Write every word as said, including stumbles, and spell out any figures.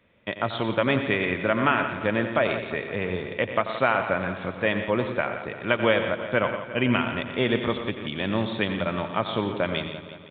assolutamente drammatica nel paese. È passata nel frattempo l'estate, la guerra però rimane e le prospettive non sembrano assolutamente